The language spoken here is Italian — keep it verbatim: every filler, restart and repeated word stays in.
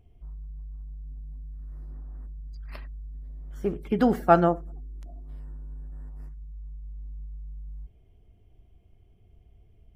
Si, si tuffano.